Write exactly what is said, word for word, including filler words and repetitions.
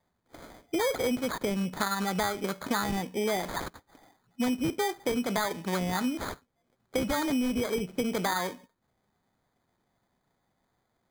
Here's an interesting, Tom, about your client list. When people think about brands, they don't immediately think about